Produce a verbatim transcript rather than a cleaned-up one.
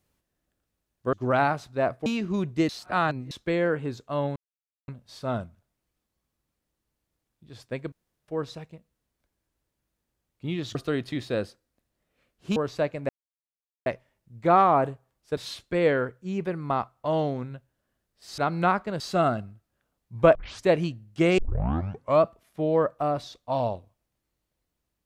Grasp that, for he who did not spare his own son. Just think about it for a second. Can you just, verse thirty-two says, he for a second that, that God said, spare even my own son. I'm not going to son, but instead he gave up for us all.